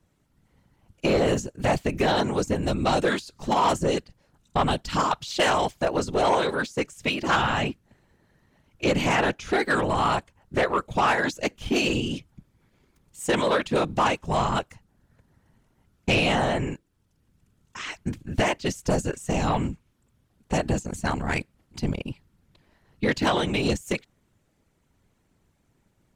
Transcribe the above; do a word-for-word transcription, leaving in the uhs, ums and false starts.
is that the gun was in the mother's closet on a top shelf that was well over six feet high. It had a trigger lock that requires a key, similar to a bike lock, and that just doesn't sound, that doesn't sound right to me. You're telling me a six